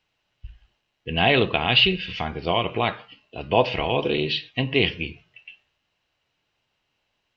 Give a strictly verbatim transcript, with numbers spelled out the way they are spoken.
De nije lokaasje ferfangt it âlde plak dat bot feroardere is en tichtgiet.